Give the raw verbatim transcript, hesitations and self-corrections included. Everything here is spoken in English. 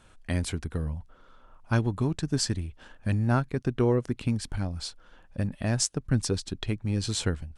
answered the girl. "I will go to the city and knock at the door of the king's palace, and ask the princess to take me as a servant.